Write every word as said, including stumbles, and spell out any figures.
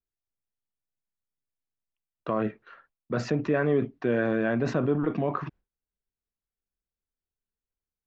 طيب، بس انت يعني بت يعني ده سبب لك مواقف